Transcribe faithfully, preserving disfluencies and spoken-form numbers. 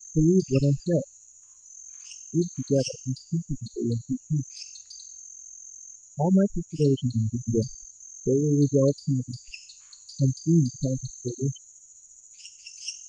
Believe what I said. Live together consistently and be peace. All my situations in India, they will resolve together, and soon come to fruition.